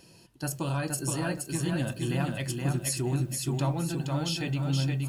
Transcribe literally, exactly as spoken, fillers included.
dass bereits sehr geringe Lärmexposition zu dauernden Schädigungen